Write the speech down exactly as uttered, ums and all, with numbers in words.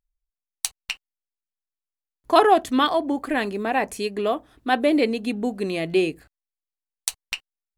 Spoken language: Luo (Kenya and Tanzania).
Korot ma obuk rangi maratiglo ma bende nigi bugni adek.